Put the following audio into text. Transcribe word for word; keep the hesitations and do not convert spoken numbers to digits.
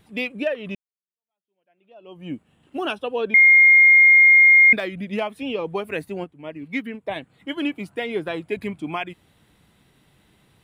the girl you did so much and the girl love you. Mona, stop all the that you did. You have seen your boyfriend still want to marry you. Give him time. Even if it's ten years that you take him to marry.